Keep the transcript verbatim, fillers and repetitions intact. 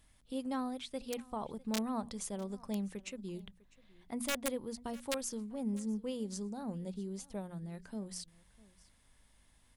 He acknowledged that he had fought with Morant to settle the claim for tribute, and said that it was by force of winds and waves alone that he was thrown on their coast.